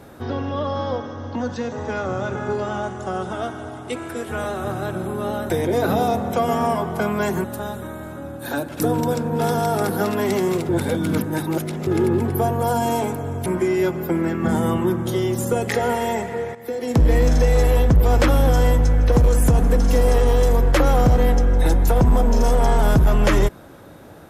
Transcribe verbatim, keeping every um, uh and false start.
मुझे प्यार हुआ था, इकरार हुआ, तेरे हाथों पे मेहनत है तमन्ना, हमें बनाए दी अपने नाम की सजाए, तेरी ले ले बनाए, तेरे सदके उतारे है तमन्ना हमें।